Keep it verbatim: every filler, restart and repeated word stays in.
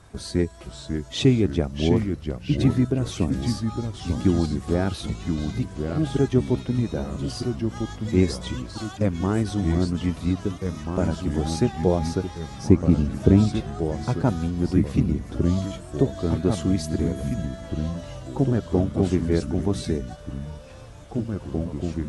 Você, você cheia de amor, cheia de amor e de vibrações, e, de vibrações, e que o universo que o universo cubra de oportunidades. Cubra de oportunidades. Este é mais um este ano de vida é para que você possa vida, é seguir em frente a caminho do infinito, frente, tocando a sua estrela. Infinito, Como é bom conviver com você. Como é bom conviver.